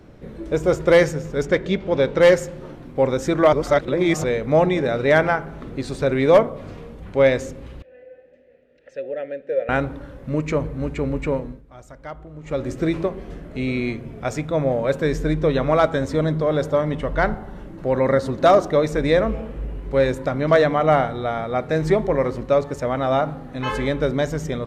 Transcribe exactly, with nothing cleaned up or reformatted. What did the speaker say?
Estos tres, este equipo de tres, por decirlo así, de Moni, de Adriana y su servidor, pues seguramente darán mucho, mucho, mucho a Zacapu, mucho al distrito, y así como este distrito llamó la atención en todo el estado de Michoacán por los resultados que hoy se dieron, pues también va a llamar la, la, la atención por los resultados que se van a dar en los siguientes meses y en los